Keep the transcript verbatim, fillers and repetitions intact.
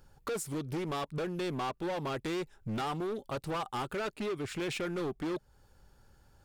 ચોક્કસ વૃદ્ધિ માપદંડને માપવા માટે નામું અથવા આંકડાકીય વિશ્લેષણનો ઉપયોગ